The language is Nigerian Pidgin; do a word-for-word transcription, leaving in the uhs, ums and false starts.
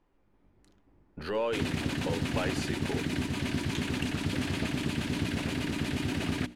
Drawing of bicycle.